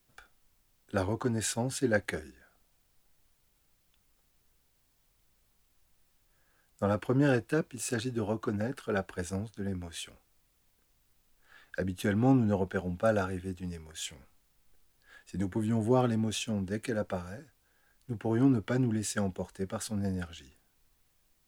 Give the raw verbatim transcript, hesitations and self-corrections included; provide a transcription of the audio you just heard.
La reconnaissance et l'accueil. Dans la première étape, il s'agit de reconnaître la présence de l'émotion. Habituellement, nous ne repérons pas l'arrivée d'une émotion. Si nous pouvions voir l'émotion dès qu'elle apparaît, nous pourrions ne pas nous laisser emporter par son énergie.